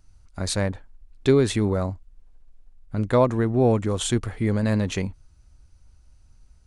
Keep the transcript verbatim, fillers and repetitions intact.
I said. Do as you will, and God reward your superhuman energy.